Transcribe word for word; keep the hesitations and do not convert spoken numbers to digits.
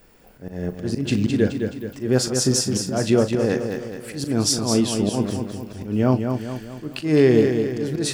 É, o presidente Lira teve essa sensibilidade, eu até fiz menção a isso ontem na reunião, porque